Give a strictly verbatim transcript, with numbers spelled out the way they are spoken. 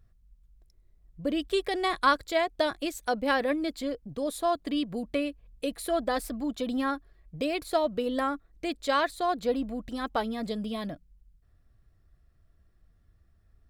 बरीकी कन्नै आखचै तां इस अभयारण्य च दो सौ त्रीह् बूह्टे, इक सौ दस ब्हूचड़ियां, डेढ़ सौ बेलां ते चार सौ जड़ी बूटियां पाइयां जंदियां न।